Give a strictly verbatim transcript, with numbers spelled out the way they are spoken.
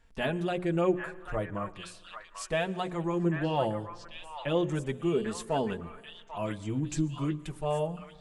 Stand like an oak, cried Marcus. Stand like a Roman wall. Eldred the Good is fallen. Are you too good to fall?